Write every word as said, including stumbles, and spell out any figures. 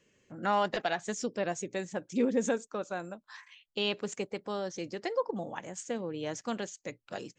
No, te paraste súper así pensativo en esas cosas, ¿no? Eh, pues, ¿qué te puedo decir? Yo tengo como varias teorías con respecto al